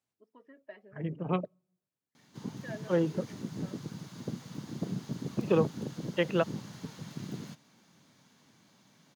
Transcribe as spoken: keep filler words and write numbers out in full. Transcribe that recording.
उसको सिर्फ पैसे से वही तो। मतलब है। चलो वही तो। ठीक है बताओ। चलो, एक लाख